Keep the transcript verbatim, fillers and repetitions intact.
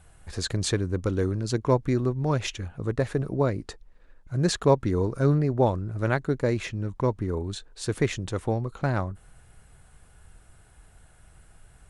Let us consider the balloon as a globule of moisture of a definite weight, and this globule only one of an aggregation of globules sufficient to form a cloud.